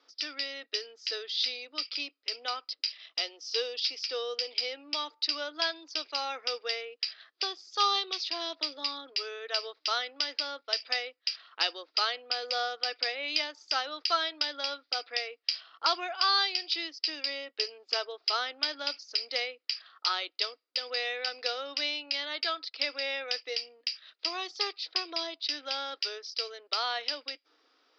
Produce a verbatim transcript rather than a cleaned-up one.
to ribbons, so she will keep him not. And so she's stolen him off to a land so far away. Thus I must travel onward, I will find my love, I pray. I will find my love, I pray, yes, I will find my love, I pray. I'll wear iron shoes to ribbons, I will find my love someday. I don't know where I'm going, and I don't care where I've been, for I search for my true lover, stolen by a witch.